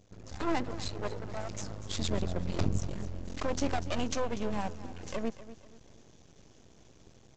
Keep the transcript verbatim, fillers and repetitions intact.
I think she's ready for pants. She's ready for pants, yeah. Go take off any jewelry you have. Everything.